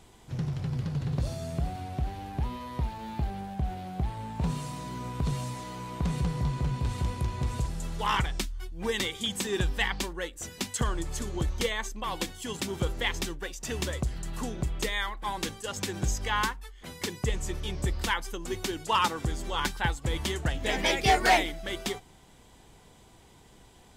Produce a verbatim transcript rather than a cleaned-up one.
Water, when it heats it evaporates, turn into a gas, molecules move at faster rates till they cool down on the dust in the sky, condensing into clouds to liquid water is why clouds make it rain. They, they make, make it rain. rain. Make it